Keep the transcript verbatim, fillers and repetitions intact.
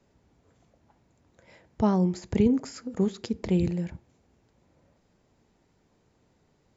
палм спрингс русский трейлер